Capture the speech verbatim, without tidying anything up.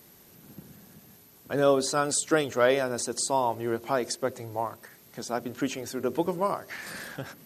I know it sounds strange, right? And I said Psalm. You were probably expecting Mark, because I've been preaching through the book of Mark.